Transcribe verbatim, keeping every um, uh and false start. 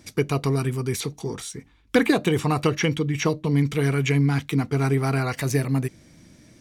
aspettato l'arrivo dei soccorsi? Perché ha telefonato al centodiciotto mentre era già in macchina per arrivare alla caserma dei...